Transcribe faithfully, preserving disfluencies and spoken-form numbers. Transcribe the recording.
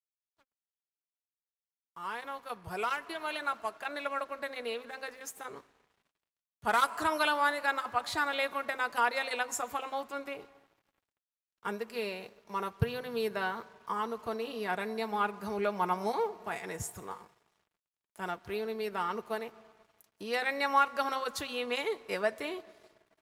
ఆయన ఒక బలాఢ్యం వలె నా పక్కన నిలబడుకుంటే నేను ఏ విధంగా చేస్తాను? పరాక్రమం గలవానిగా నా పక్షాన లేకుంటే నా కార్యాలు ఎలాగ సఫలమవుతుంది? అందుకే మన ప్రియుని మీద ఆనుకొని ఈ అరణ్య మార్గంలో మనము పయనిస్తున్నాం. తన ప్రియుని మీద ఆనుకొని ఈ అరణ్య మార్గమున వచ్చు ఈమె యువతి